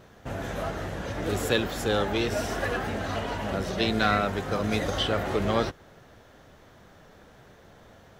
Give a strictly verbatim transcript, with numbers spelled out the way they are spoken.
זה סלף סרוויס, אז רינה וכרמית עכשיו קונות.